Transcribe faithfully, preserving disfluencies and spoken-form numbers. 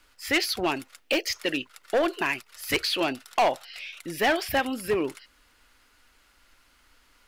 six one eight three zero nine six one or zero seven zero